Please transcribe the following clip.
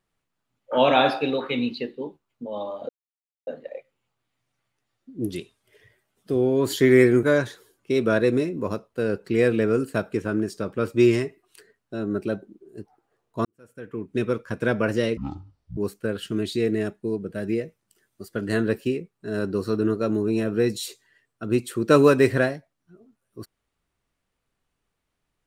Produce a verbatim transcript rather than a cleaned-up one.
और आज के लो के नीचे तो जाएगा। जी, तो श्री रेणुका के बारे में बहुत क्लियर लेवल्स आपके सामने, स्टॉप लॉस भी हैं, आ, मतलब कौन सा स्तर टूटने पर खतरा बढ़ जाएगा वो स्तर सुमेश जी ने आपको बता दिया, उस पर ध्यान रखिए। दो सौ दिनों का मूविंग एवरेज अभी छूता हुआ दिख रहा है,